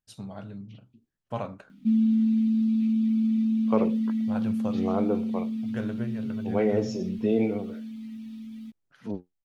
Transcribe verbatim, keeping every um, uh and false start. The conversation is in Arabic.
اسمه معلم فرج. فرج. معلم فرج. المعلم فرج. الجلابية اللي مليانة ومي عز الدين و...